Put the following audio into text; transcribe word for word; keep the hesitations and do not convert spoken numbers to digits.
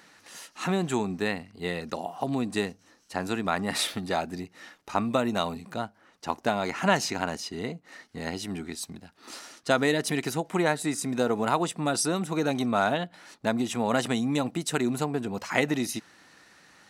하면 좋은데 예, 너무 이제 잔소리 많이 하시면 이제 아들이 반발이 나오니까 적당하게 하나씩 하나씩 예, 해주시면 좋겠습니다. 자, 매일 아침 이렇게 속풀이 할 수 있습니다. 여러분 하고 싶은 말씀 소개 담긴 말 남겨주시면 원하시면 익명, 삐처리, 음성 변조 뭐 다 해드릴 수 있습니다.